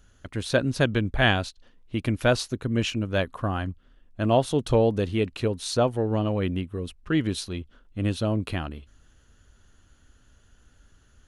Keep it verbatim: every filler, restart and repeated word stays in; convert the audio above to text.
After sentence had been passed, he confessed the commission of that crime and also told that he had killed several runaway Negroes previously in his own county.